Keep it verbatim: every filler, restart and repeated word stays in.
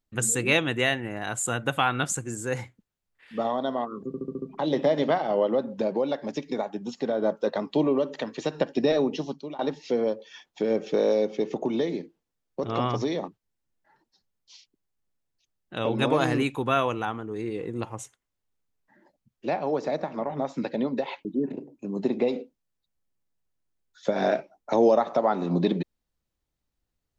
بس جامد يعني، اصل هتدافع عن نفسك ازاي؟ بقى انا مع حل تاني بقى. هو الواد ده بقول لك ماسكني تحت الديسك ده, ده, ده كان طوله، الواد كان في سته ابتدائي وتشوفه تقول عليه في في في في, في كليه. الواد كان اه. فظيع. وجابوا فالمهم، اهاليكوا بقى ولا عملوا ايه؟ ايه اللي حصل؟ لا هو ساعتها احنا رحنا اصلا، ده كان يوم ضحك كبير، المدير جاي. فهو راح طبعا للمدير